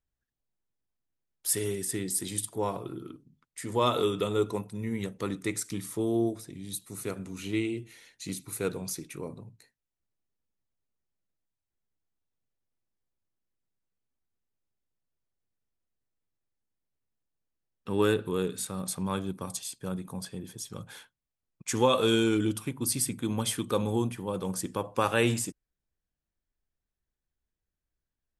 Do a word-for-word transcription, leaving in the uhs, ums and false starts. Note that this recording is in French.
C'est, c'est, c'est juste quoi? euh, Tu vois, euh, dans leur contenu, il n'y a pas le texte qu'il faut, c'est juste pour faire bouger, c'est juste pour faire danser, tu vois, donc. Ouais, ouais, ça, ça m'arrive de participer à des concerts et des festivals. Tu vois, euh, le truc aussi, c'est que moi, je suis au Cameroun, tu vois, donc c'est pas pareil, c'est